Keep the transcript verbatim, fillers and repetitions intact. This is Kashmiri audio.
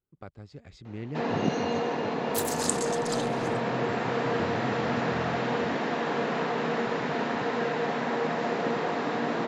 پتہٕ حض اسہِ میلیا